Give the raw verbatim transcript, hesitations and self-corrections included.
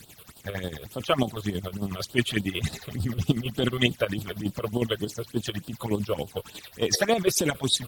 Eh, facciamo così, una specie di, mi permetta di, di proporre questa specie di piccolo gioco. Eh, se lei avesse la possibilità